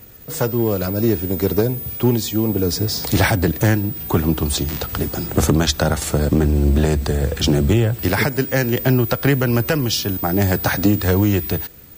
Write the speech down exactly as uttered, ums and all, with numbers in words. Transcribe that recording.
فدوا العملية في بنكردان تونسيون بالأساس؟ إلى حد الآن كلهم تونسيين تقريبا، ما فماش طرف من بلاد أجنبية إلى حد الآن، لأنه تقريبا ما تمش معناها تحديد هوية